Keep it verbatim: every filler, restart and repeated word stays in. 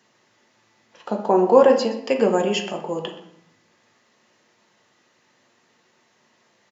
в каком городе ты говоришь погоду